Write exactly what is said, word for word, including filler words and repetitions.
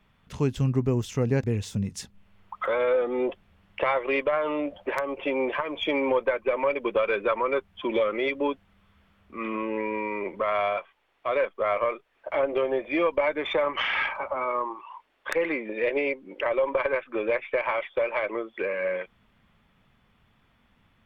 خودتون رو به استرالیا برسونید؟ تقریبا همچین همچین مدت زمانی بود، داره زمان طولانی بود و آره به هر حال اندونزی و بعدش هم خیلی، یعنی الان بعد از گذشت هفت سال هنوز